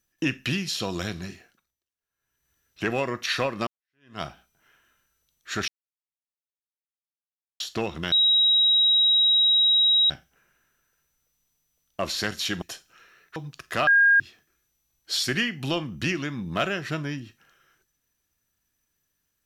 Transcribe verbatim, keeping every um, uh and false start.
і пій солений. Ліворуч чорна машина, що стогне, а в серці тканий, сріблом білим мережаний,